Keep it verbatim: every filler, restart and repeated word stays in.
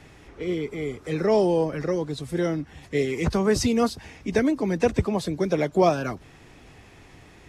Eh, eh, el robo, el robo que sufrieron eh, estos vecinos, y también comentarte cómo se encuentra la cuadra.